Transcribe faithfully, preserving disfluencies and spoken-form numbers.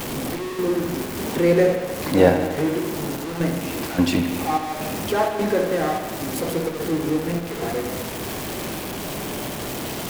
Trailer या हाँ जी क्या फील करते हैं आप सबसे पहले ग्रूमिंग के बारे में?